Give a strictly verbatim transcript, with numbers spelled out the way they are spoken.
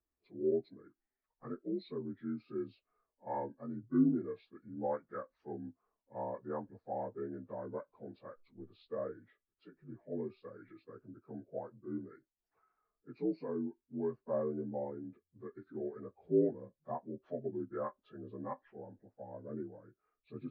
towards me. And it also reduces um, any boominess that you might get from uh, the amplifier being in direct contact with a stage, particularly hollow stages. They can become quite boomy. It's also worth bearing in mind that if you're in a corner, that will probably be acting as a natural amplifier anyway. So just